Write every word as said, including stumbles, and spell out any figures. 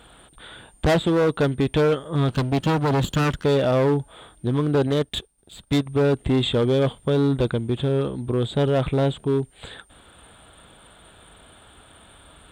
تاسو به کمپیوټر کمپیوټر به ریسټارټ کړئ او زمونږ د نیټ سپیډ به تیز شي او بیا خپل د کمپیوټر بروسر را خلاص کو